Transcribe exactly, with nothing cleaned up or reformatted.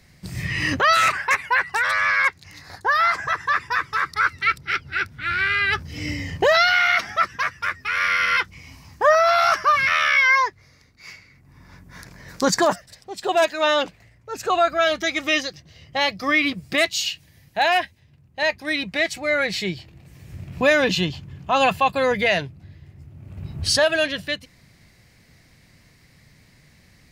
Let's go, let's go back around. Let's go back around and take a visit. That greedy bitch. Huh? That greedy bitch, where is she? Where is she? I'm gonna fuck with her again. seven hundred fifty